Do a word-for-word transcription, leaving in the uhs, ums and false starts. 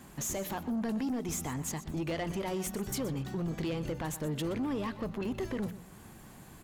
Cefa un bambino a distanza. Gli garantirai istruzione, un nutriente pasto al giorno e acqua pulita per un